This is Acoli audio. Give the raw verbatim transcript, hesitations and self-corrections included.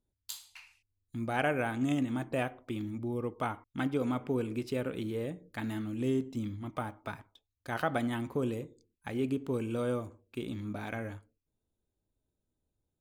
Mbarara ngene matek pim buru pak ma jo mapol gicito iye ka neno lee tim mapatpat kaka ba nyangkole ayigi pol loyo ki i Mbarara.